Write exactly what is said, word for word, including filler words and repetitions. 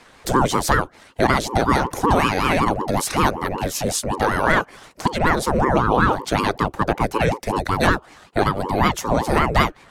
들어오셔서 열한 시 되면 코너에 또 사연 남길 수 있습니다. 터지면서 물론 저희가 또 보답해드릴 테니까요. 여러분들과 좋은 시간